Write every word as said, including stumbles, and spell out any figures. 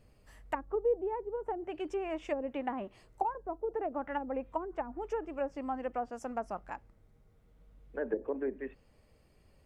ताकू भी दिज्व सेमती किसी श्योरिटी ना कौन प्रकृत में घटनावली कौन चाहूँ श्रीमंदिर प्रशासन बा सरकार ना देखो